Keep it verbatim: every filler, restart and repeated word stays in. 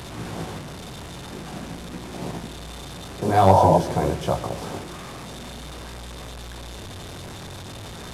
And Allison just kind of chuckled.